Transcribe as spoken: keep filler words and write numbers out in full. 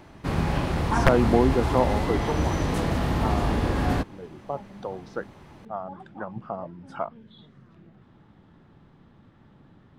細妹約咗我去中環嘅微北道食晏飲下午茶。